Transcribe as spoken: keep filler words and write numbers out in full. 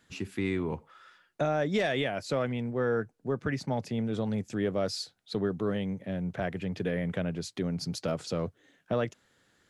a few or? Uh, yeah, yeah. So, I mean, we're, we're a pretty small team. There's only three of us. So we're brewing and packaging today and kind of just doing some stuff. So I like